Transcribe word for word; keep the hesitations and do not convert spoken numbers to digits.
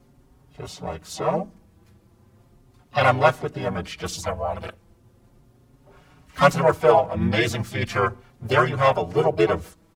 just like so. And I'm left with the image just as I wanted it. Content over fill, amazing feature. There you have a little bit of